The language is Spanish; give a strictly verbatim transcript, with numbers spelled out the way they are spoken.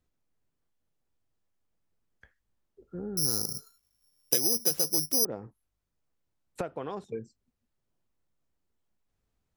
Ah, ¿te gusta esa cultura? O sea, ¿conoces?